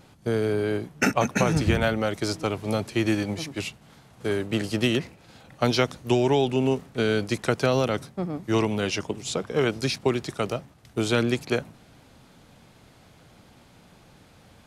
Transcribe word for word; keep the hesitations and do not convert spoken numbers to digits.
e, AK Parti Genel Merkezi tarafından teyit edilmiş bir e, bilgi değil. Ancak doğru olduğunu e, dikkate alarak hı hı. yorumlayacak olursak, evet, dış politikada özellikle